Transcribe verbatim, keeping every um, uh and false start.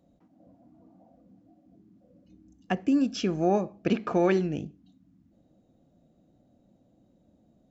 а ты ничего прикольный